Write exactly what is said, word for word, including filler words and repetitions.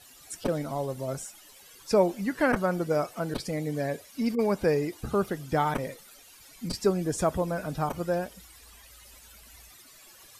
it's killing all of us. So you're kind of under the understanding that even with a perfect diet, you still need to supplement on top of that?